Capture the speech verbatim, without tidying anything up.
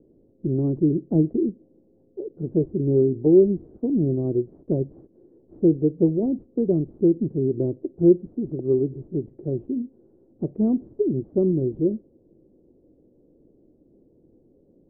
In nineteen eighty, Professor Mary Boyce from the United States said that the widespread uncertainty about the purposes of religious education accounts in some measure